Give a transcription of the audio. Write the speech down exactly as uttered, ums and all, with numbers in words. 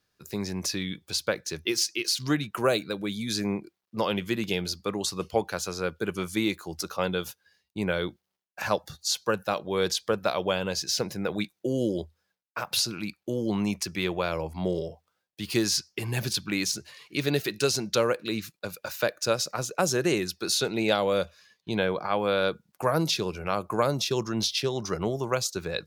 things into perspective. It's it's really great that we're using not only video games, but also the podcast as a bit of a vehicle to kind of, you know, help spread that word, spread that awareness. It's something that we all, absolutely all need to be aware of more, because inevitably, it's, even if it doesn't directly affect us as as it is, but certainly our, you know, our grandchildren, our grandchildren's children, all the rest of it,